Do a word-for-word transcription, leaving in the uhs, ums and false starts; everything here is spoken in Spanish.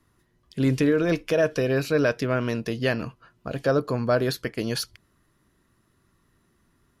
El interior del cráter es relativamente llano, marcado con varios pequeños cráteres.